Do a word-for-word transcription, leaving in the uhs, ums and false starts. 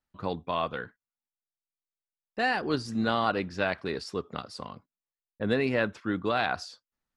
called Bother. That was not exactly a Slipknot song. And then he had Through Glass,